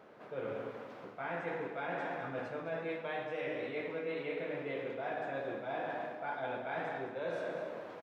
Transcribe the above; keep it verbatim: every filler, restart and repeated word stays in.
चलो पांच एक पांच आम छ में पांच जाए एक वधे एक ने बे बार छ दू बार पांच दू दस